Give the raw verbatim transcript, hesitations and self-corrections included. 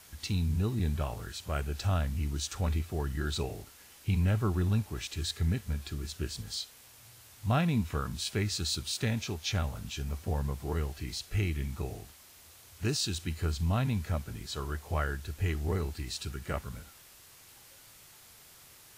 fifteen million dollars by the time he was twenty-four years old. He never relinquished his commitment to his business. Mining firms face a substantial challenge in the form of royalties paid in gold. This is because mining companies are required to pay royalties to the government.